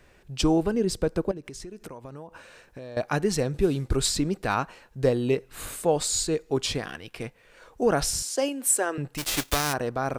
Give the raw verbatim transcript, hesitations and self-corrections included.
giovani rispetto a quelli che si ritrovano eh, ad esempio in prossimità delle fosse oceaniche. Ora, senza anticipare barra